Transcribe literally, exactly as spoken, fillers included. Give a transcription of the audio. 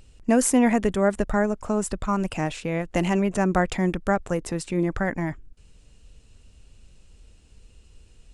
No sooner had the door of the parlor closed upon the cashier than Henry Dunbar turned abruptly to his junior partner.